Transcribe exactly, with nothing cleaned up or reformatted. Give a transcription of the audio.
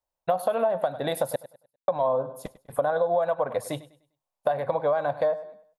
no solo los infantiliza, sino como si fuera algo bueno porque sí. ¿Sabes? Que es como que, bueno, es que